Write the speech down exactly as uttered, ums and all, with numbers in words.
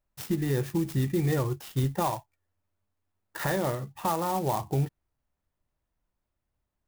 系列书籍并没有提到凯尔帕拉瓦公